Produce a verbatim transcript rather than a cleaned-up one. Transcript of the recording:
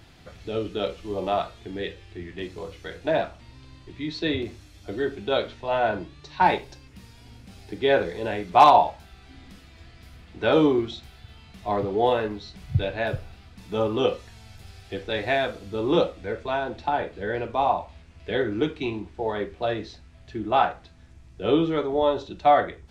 those ducks will not commit to your decoy spread. Now, if you see a group of ducks flying tight together in a ball, those are the ones that have the look. If they have the look, they're flying tight, they're in a ball, they're looking for a place to light. Those are the ones to target.